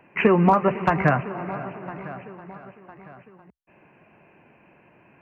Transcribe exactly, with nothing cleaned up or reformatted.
Kill motherfucker.